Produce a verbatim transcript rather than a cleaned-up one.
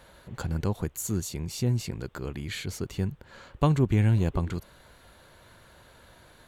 可能都会自行先行的隔离十四天，帮助别人也帮助